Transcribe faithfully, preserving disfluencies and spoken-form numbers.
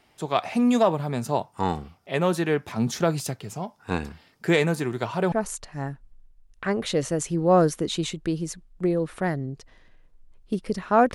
수소가 핵융합을 하면서 어. 에너지를 방출하기 시작해서 네. 그 에너지를 우리가 활용. Trust her. Anxious as he was that she should be his real friend, he could hardly